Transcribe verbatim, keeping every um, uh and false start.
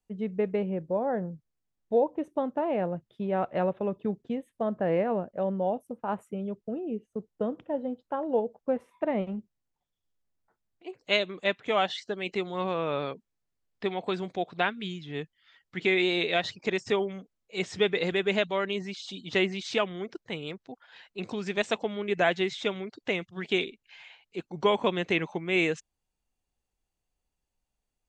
de bebê reborn, pouco espanta ela, que a- ela falou que o que espanta ela é o nosso fascínio com isso, o tanto que a gente tá louco com esse trem. É, é porque eu acho que também tem uma, tem uma coisa um pouco da mídia. Porque eu acho que cresceu. um- Esse bebê, bebê reborn existi, já existia há muito tempo. Inclusive, essa comunidade já existia há muito tempo. Porque, igual eu comentei no começo,